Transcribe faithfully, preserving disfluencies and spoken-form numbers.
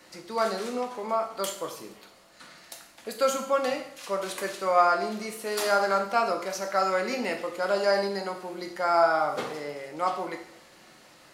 sitúa en el uno coma dos por ciento. Esto supone, con respecto al índice adelantado que ha sacado el I N E, porque ahora ya el I N E no publica, eh, no ha publicado